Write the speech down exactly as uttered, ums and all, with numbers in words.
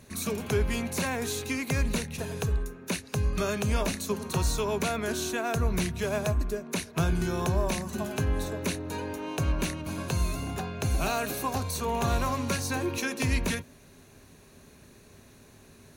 تو ببین تشکی گریه کرده، من یا تو تا صبح مشه رو میگرده، من یا تو. حرفاتو الان بزن که دیگه